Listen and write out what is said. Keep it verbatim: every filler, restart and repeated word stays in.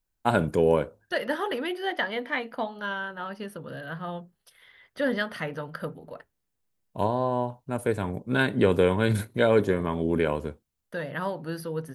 它很多哎。对，然后里面就在讲一些太空啊，然后一些什么的，然后就很像台中科博馆。哦，那非常，那有的人会应该会觉得蛮无聊的。对，然后我不是说我只